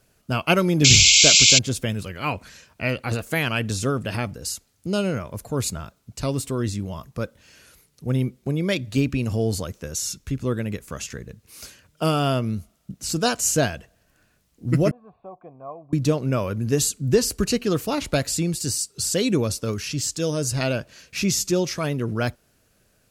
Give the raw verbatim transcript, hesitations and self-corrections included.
Now, I don't mean to be that pretentious fan who's like, oh, as a fan, I deserve to have this. No, no, no, of course not. Tell the stories you want. But when you when you make gaping holes like this, people are going to get frustrated. Um, so that said, what does Ahsoka know? We don't know. I mean, this this particular flashback seems to say to us, though, she still has had a she's still trying to wreck